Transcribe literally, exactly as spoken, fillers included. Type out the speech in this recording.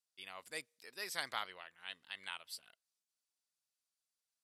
You know, if they if they sign Bobby Wagner, I'm I'm not upset.